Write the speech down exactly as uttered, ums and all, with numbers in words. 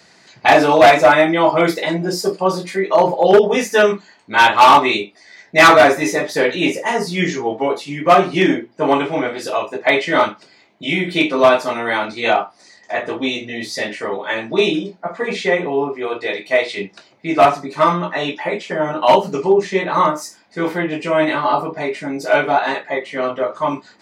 As always, I am your host and the suppository of all wisdom, Matt Harvey. Now guys, this episode is, as usual, brought to you by you, the wonderful members of the Patreon. You keep the lights on around here at the Weird News Central, and we appreciate all of your dedication. If you'd like to become a Patreon of the Bullshit Arts, feel free to join our other patrons over at patreon dot com